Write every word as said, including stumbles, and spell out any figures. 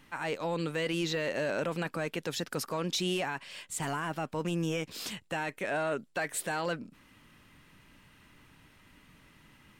Aj on verí, že rovnako aj keď to všetko skončí a sa láva pominie, tak, tak stále